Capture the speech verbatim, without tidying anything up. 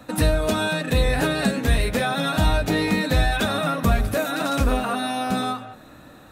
توريها الميقابي لعرضك ترها.